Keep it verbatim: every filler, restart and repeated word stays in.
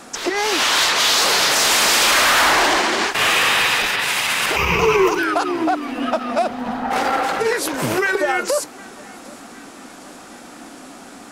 It's brilliant!